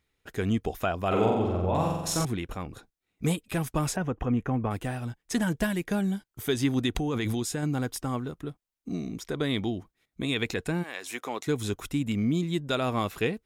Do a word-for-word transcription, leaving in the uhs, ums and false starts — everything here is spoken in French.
reconnu pour faire valoir vos avoirs sans vous les prendre. Mais quand vous pensez à votre premier compte bancaire, tu sais, dans le temps à l'école, là, vous faisiez vos dépôts avec vos scènes dans la petite enveloppe. Là. Hum, c'était bien beau. Mais avec le temps, ce vieux compte-là vous a coûté des milliers de dollars en frais,